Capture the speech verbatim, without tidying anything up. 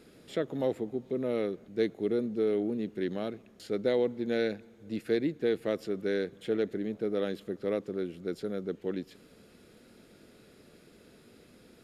Așa cum au făcut până de curând unii primari, să dea ordine diferite față de cele primite de la inspectoratele județene de poliție.